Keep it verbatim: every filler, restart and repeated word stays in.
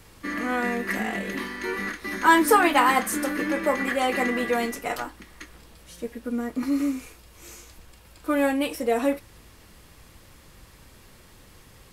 Okay. I'm sorry that I had to stop it, but probably they're going to be joined together. Stupid remote. Probably on the next video, I hope.